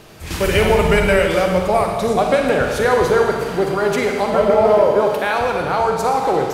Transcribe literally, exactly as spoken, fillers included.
But it would have been there at eleven o'clock too. I've been there. See, I was there with, with Reggie and Underdog and Bill Callen and Howard Zalkowitz.